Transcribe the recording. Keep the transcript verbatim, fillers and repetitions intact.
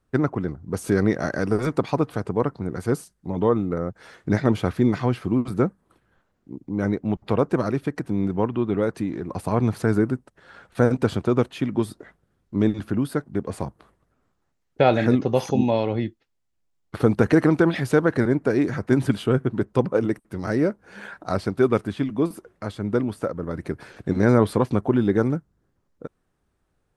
كنا كلنا، بس يعني لازم تبقى حاطط في اعتبارك من الاساس موضوع ال- ان احنا مش عارفين نحوش فلوس ده. يعني مترتب عليه فكره ان برضو دلوقتي الاسعار نفسها زادت، فانت عشان تقدر تشيل جزء من فلوسك بيبقى صعب. فعلا حلو. التضخم رهيب. فانت كده كده بتعمل حسابك ان انت ايه هتنزل شويه بالطبقه الاجتماعيه عشان تقدر تشيل جزء، عشان ده المستقبل بعد كده. لان احنا لو صرفنا كل اللي جالنا